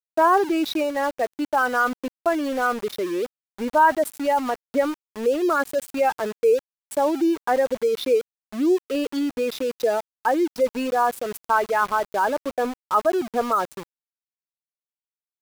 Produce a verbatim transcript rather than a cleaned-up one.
इस्राल्देशेन कथितानां टिप्पणीनां विषये विवादस्य मध्यं मे मासस्य अन्ते सौदी अरब देशे यू ए ई देशे च अल् जजीरा संस्थायाः जालपुटम् अवरुद्धम् आसीत्।